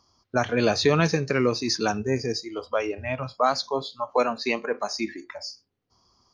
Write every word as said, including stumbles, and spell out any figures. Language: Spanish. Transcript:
Las relaciones entre los islandeses y los balleneros vascos no fueron siempre pacíficas.